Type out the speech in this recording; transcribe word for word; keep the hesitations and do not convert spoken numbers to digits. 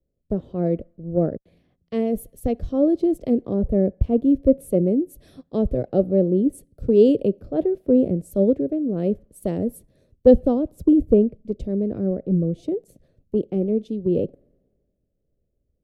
the hard work. As psychologist and author Peggy Fitzsimmons, author of Release, Create a Clutter-Free and Soul-Driven Life, says, the thoughts we think determine our emotions, the energy we